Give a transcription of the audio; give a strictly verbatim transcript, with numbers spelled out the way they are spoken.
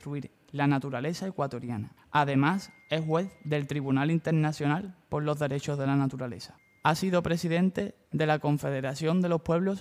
destruir la naturaleza ecuatoriana. Además, es juez del Tribunal Internacional por los Derechos de la Naturaleza. Ha sido presidente de la Confederación de los Pueblos